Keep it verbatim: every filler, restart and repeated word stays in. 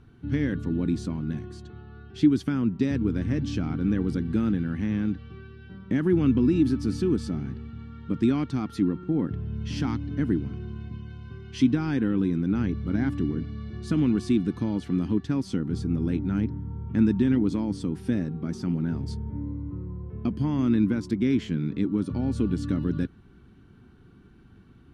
prepared for what he saw next. She was found dead with a headshot and there was a gun in her hand. Everyone believes it's a suicide, but the autopsy report shocked everyone. She died early in the night, but afterward, someone received the calls from the hotel service in the late night, and the dinner was also fed by someone else. Upon investigation, it was also discovered that